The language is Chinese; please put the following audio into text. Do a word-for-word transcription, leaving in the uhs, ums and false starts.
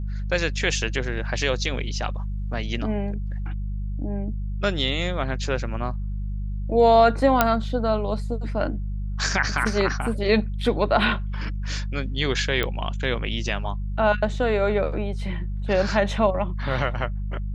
但是确实就是还是要敬畏一下吧，万一呢？嗯，对不对？嗯。那您晚上吃的什么呢？我今天晚上吃的螺蛳粉，自己自己煮的。那你有舍友吗？舍友没意见吗？呃，舍友有意见，觉得太臭了。